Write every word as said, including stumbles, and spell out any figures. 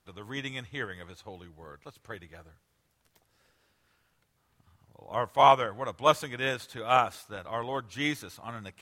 to the reading and hearing of his holy word. Let's pray together. Our Father, what a blessing it is to us that our Lord Jesus, on an